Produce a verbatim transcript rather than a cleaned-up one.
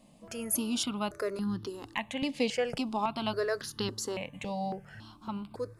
Routine से ही शुरुआत करनी होती है। एक्चुअली फेशियल के बहुत अलग अलग स्टेप्स है जो हम खुद